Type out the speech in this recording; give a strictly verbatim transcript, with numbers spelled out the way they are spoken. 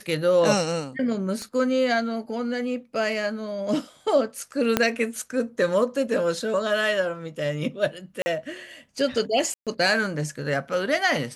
けど、うんうん。でも息子にあの、こんなにいっぱいあの、作るだけ作って持っててもしょうがないだろうみたいに言われて、ちょっと出したことあるんですけど、やっぱ売れないです